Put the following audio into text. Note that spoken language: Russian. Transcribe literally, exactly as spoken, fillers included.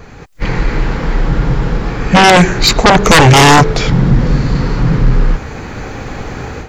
И сколько лет?